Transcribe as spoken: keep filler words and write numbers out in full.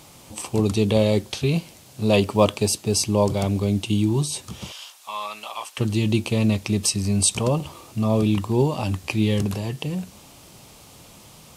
for the directory like workspace log I am going to use. And after J D K and Eclipse is installed, now we'll go and create that